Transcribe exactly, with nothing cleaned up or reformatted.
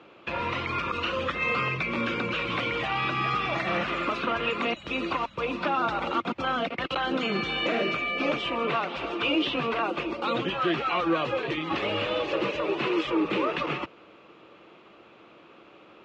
D J Arab King.